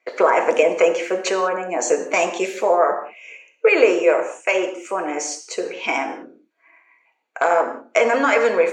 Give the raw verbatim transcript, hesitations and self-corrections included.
Clive, again, thank you for joining us, and thank you for really your faithfulness to him. Um, and I'm not even referring